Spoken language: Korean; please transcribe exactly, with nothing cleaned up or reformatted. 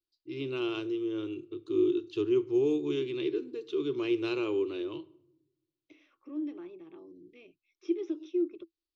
이나 아니면 그 조류 보호구역이나 이런 데 쪽에 많이 날아오나요? 그런 데 많이 날아오는데 집에서 키우기도